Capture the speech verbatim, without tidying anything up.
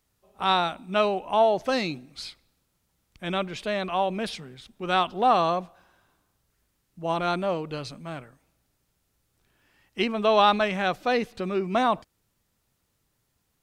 I know all things and understand all mysteries. Without love, what I know doesn't matter. Even though I may have faith to move mountains,